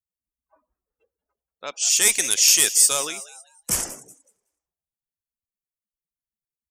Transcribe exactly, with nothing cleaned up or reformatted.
Stop shaking the shit, Sully.